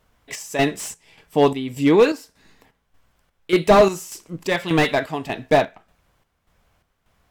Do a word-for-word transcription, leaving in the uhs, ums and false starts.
sense for the viewers, it does definitely make that content better.